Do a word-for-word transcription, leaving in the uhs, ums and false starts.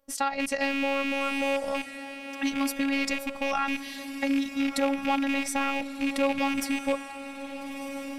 starting to earn more and more and more. And it must be really difficult, and, and you, you don't want to miss out. You don't want to, but